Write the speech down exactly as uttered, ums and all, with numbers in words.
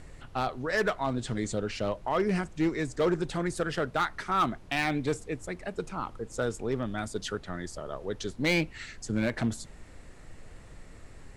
uh, read on the Tony Soto Show, all you have to do is go to the tony soto show dot com and just, it's like at the top, it says leave a message for Tony Soto, which is me. So then it comes